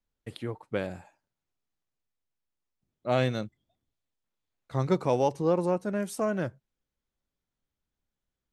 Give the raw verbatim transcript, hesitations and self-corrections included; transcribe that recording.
Ek yok be. Aynen. Kanka kahvaltılar zaten efsane.